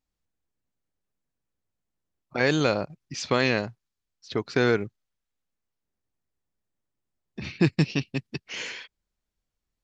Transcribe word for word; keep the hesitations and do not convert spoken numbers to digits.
Paella, İspanya. Çok severim.